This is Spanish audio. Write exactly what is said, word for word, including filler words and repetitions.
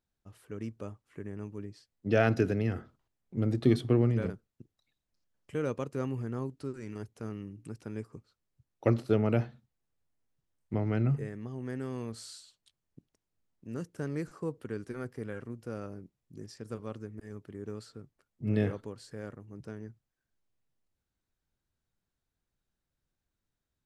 a Floripa, Florianópolis. Ya antes tenía. Me han dicho que es súper bonito. Claro. Claro, aparte vamos en auto y no es tan, no es tan lejos. ¿Cuánto te demoras? Más o menos. Eh, más o menos no es tan lejos, pero el tema es que la ruta de cierta parte es medio peligrosa, porque va Ya. por cerros, montañas.